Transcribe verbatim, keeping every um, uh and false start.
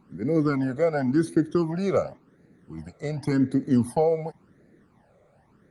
the Northern Ugandan district of Lira with the intent to inform